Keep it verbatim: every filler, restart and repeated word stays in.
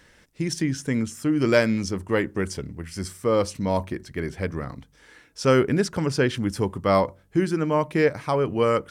He sees things through the lens of Great Britain, which was his first market to get his head round. So in this conversation, we talk about who's in the market, how it works,